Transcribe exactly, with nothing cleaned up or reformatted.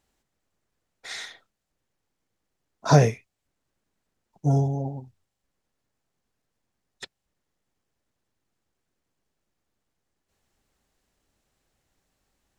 はい。おー、